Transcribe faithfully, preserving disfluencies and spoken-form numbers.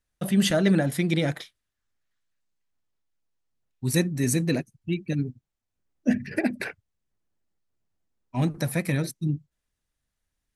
فيه مش اقل من ألفين جنيه اكل. وزد زد الاكل فيه كان. هو انت فاكر يا اسطى؟